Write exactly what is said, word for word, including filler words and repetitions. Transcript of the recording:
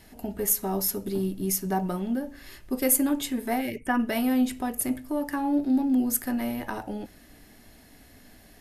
com o pessoal sobre isso da banda, porque se não tiver, também a gente pode sempre colocar um- uma música, né? a- Um,